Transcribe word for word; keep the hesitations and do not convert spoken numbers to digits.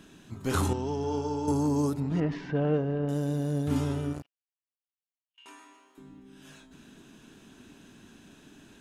به خود مثل